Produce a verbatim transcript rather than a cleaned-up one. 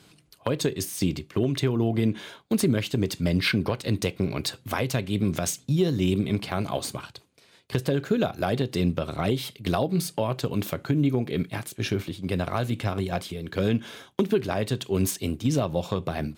Heute ist sie Diplom-Theologin und sie möchte mit Menschen Gott entdecken und weitergeben, was ihr Leben im Kern ausmacht. Christel Köhler leitet den Bereich Glaubensorte und Verkündigung im Erzbischöflichen Generalvikariat hier in Köln und begleitet uns in dieser Woche beim